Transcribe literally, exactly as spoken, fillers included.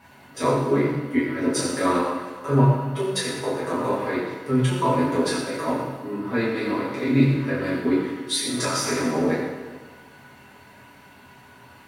就唔會越喺度增加。佢話中情局嘅感覺係對中國領導層嚟講，唔係未來幾年係咪會選擇使用武力。